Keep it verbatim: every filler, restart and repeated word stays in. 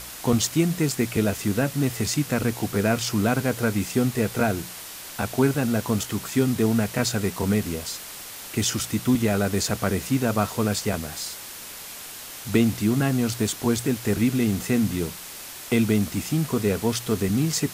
Conscientes de que la ciudad necesita recuperar su larga tradición teatral, acuerdan la construcción de una casa de comedias, que sustituya a la desaparecida Bajo las Llamas. veintiún años después del terrible incendio, el veinticinco de agosto de mil setecientos